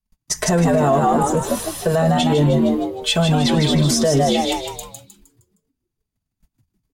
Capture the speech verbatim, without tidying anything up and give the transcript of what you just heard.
Kohival, the Falangian Chinese regional stage.